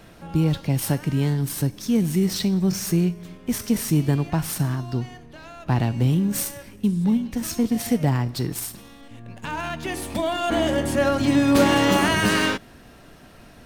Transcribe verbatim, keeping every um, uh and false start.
Perca essa criança que existe em você, esquecida no passado. Parabéns e muitas felicidades.